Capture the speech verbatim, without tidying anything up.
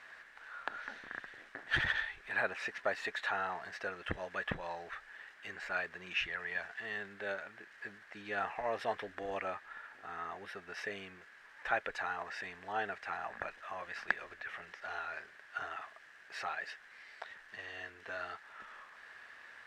It had a six by six tile instead of the twelve by twelve inside the niche area, and uh, the, the uh, horizontal border uh, was of the same type of tile, the same line of tile, but obviously of a different uh, uh, size. And uh,